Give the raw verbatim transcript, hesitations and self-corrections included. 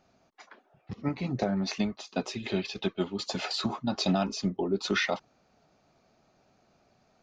Im Gegenteil misslingt der zielgerichtete, bewusste Versuch, nationale Symbole zu schaffen.